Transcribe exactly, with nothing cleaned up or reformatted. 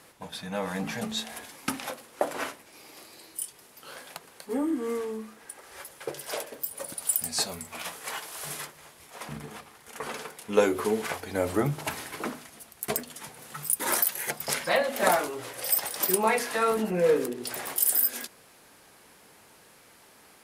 Obviously another entrance. Woo-hoo. There's some local up in her room. Welcome to my stone room.